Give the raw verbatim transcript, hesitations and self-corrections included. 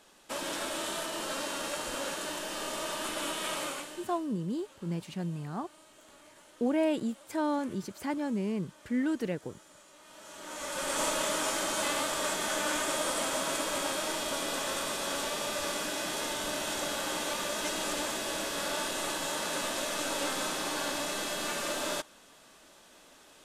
희성님이 보내주셨네요. 올해 이천이십사 년은 블루드래곤.